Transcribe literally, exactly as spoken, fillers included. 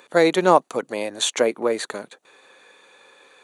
Pray do not put me in a strait waistcoat.